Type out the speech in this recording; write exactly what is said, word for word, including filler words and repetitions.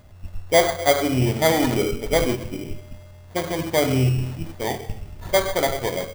quatre avenue Raoul Rabotky, cinquante-trois mille six cents, Pas-Salafora.